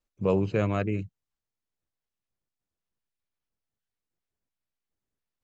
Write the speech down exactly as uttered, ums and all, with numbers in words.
बहू से हमारी।